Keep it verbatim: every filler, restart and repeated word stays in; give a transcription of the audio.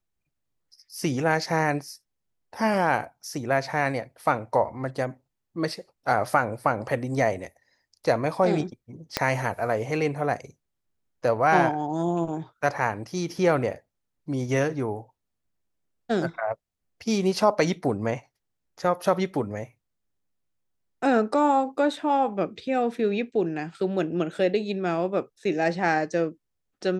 ศรีราชาถ้าศรีราชาเนี่ยฝั่งเกาะมันจะไม่ใช่อ่าฝั่งฝั่งแผ่นดินใหญ่เนี่ยจะไม่ค่อยมีอืมชายหาดอะไรให้เล่นเท่าไหร่แต่ว่าอ๋อสถานที่เที่ยวเนี่ยมีเยอะอยู่อืมนะครับพี่นี่ชอบไปญี่ปุ่นไหมชอบชอบญี่ปุ่นไหมเออก็ก็ชอบแบบเที่ยวฟิลญี่ปุ่นนะคือเหมือนเหมือนเคยได้ยินมาว่าแบบศรีราชาจะจะ